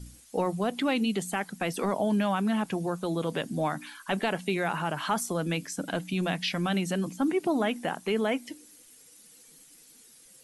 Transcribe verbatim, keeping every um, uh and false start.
Or what do I need to sacrifice? Or, oh no, I'm going to have to work a little bit more. I've got to figure out how to hustle and make some, a few extra monies. And some people like that. They like to